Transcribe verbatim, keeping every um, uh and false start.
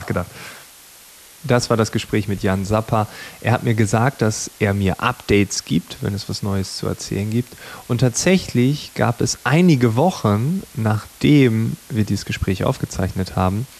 gedacht. Das war das Gespräch mit Jan Sapper. Er hat mir gesagt, dass er mir Updates gibt, wenn es was Neues zu erzählen gibt. Und tatsächlich gab es einige Wochen, nachdem wir dieses Gespräch aufgezeichnet haben,